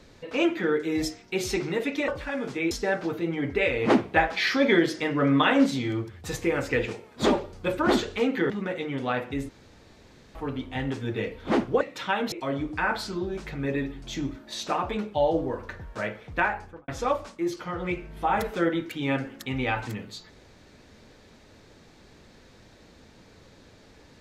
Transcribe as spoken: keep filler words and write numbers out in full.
An anchor is a significant time of day step within your day that triggers and reminds you to stay on schedule. So the first anchor implement in your life is for the end of the day. What times are you absolutely committed to stopping all work, right? That for myself is currently five thirty p m in the afternoons.